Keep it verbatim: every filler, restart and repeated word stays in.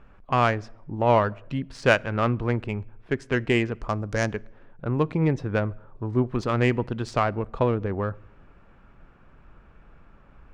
Eyes, large, deep-set, and unblinking, fixed their gaze upon the bandit, and looking into them, Leloup was unable to decide what color they were.